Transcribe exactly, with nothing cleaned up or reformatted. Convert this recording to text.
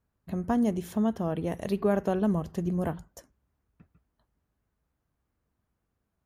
Campagna diffamatoria riguardo alla morte di Murat.